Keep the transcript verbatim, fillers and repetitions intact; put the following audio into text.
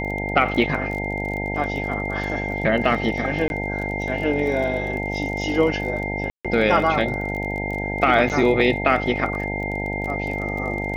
大皮卡，大皮卡，全是大皮卡，全是全是那个集集中车，对，大大全大 S U V 大皮卡，大皮卡啊，